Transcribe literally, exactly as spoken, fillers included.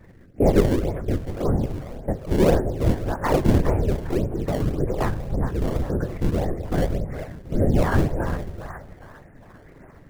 Wir suchen in der Funktion, dass wir unsere eigenen Einzelprinzipien und Gedanken nach unserem Gefühl erzeugen und ja,